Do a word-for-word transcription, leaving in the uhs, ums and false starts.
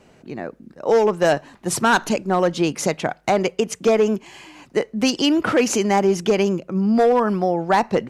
you know, all of the, the smart technology, et cetera. And it's getting, the, the increase in that is getting more and more rapid.